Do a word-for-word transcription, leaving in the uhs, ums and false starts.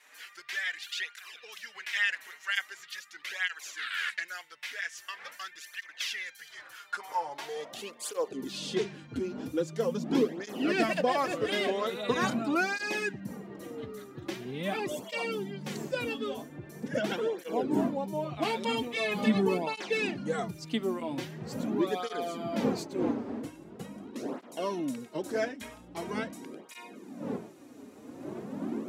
The baddest chick, all you inadequate rappers are just embarrassing. And I'm the best, I'm the undisputed champion. Come on, man, keep talking your shit. P, let's go, let's do it, man. Yeah. I got bars for you, boy. Brooklyn! Yeah. Let's go, you son of a... one more, one more. One more game, nigga, one more game. Yeah. Let's keep it wrong. Let's do, we can do this. Uh, let's do it. Oh, okay. All right.